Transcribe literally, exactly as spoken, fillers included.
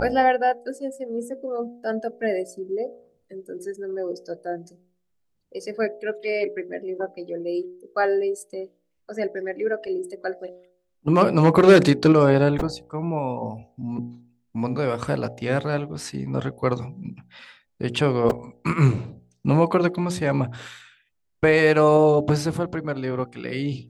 Pues la verdad, o sea, se me hizo como un tanto predecible, entonces no me gustó tanto. Ese fue, creo que el primer libro que yo leí. ¿Cuál leíste? O sea, el primer libro que leíste, ¿cuál fue? No me, no me acuerdo del título, era algo así como Mu- Mundo debajo de la Tierra, algo así, no recuerdo. De hecho, no me acuerdo cómo se llama, pero pues ese fue el primer libro que leí.